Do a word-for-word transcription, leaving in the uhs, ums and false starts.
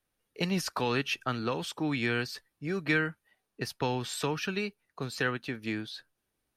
In his college and law school years, Uyghur espoused socially conservative views.